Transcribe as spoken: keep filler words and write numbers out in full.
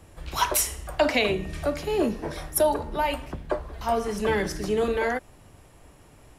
What? Okay, okay. So, like, how's his nerves? Because you know nerves?